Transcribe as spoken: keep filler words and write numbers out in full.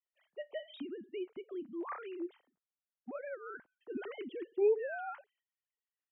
She was basically blind. Whatever. I just moved out.